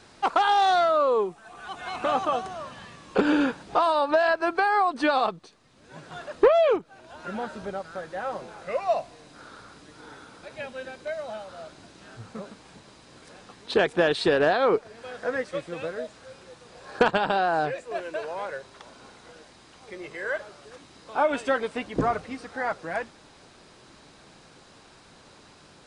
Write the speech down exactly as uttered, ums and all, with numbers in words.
Oh! Oh man, the barrel jumped! Woo! It must have been upside down. Cool! I can't believe that barrel held up. Check that shit out. That makes me feel better. Sizzling in the water. Can you hear it? I was starting to think you brought a piece of crap, Brad.